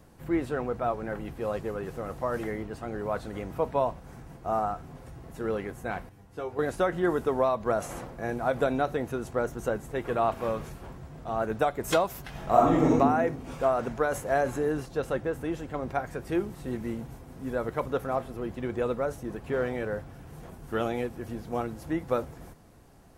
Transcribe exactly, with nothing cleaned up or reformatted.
freezer and whip out whenever you feel like it, whether you're throwing a party or you're just hungry watching a game of football. Uh, it's a really good snack. So we're going to start here with the raw breast, and I've done nothing to this breast besides take it off of uh, the duck itself. Um, you can buy uh, the breast as is, just like this. They usually come in packs of two, so you'd be you'd have a couple different options of what you can do with the other breast, either curing it or grilling it if you wanted to speak. But